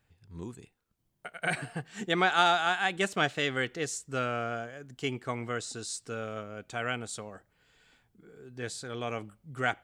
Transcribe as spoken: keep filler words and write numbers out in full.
movie. yeah, my uh, I guess my favorite is the, the King Kong versus the Tyrannosaur. There's a lot of grap